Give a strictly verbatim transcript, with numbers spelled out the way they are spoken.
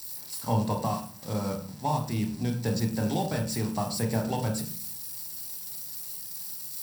on tota, ö, vaatii nytten sitten Lopezilta sekä Lopezin